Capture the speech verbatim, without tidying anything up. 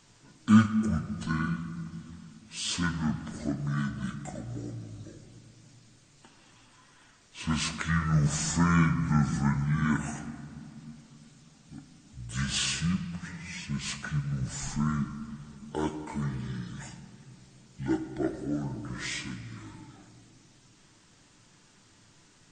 Écouter, c'est le premier des commandements. C'est ce qui nous fait devenir disciples, c'est ce qui nous fait accueillir la parole du Seigneur.